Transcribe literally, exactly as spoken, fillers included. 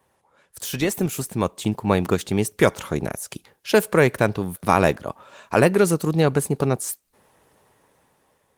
W trzydziestym szóstym odcinku moim gościem jest Piotr Chojnacki, szef projektantów w Allegro. Allegro zatrudnia obecnie ponad